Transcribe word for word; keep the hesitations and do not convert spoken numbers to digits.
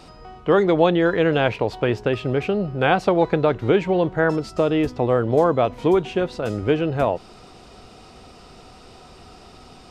During the one-year International Space Station mission, NASA will conduct visual impairment studies to learn more about fluid shifts and vision health.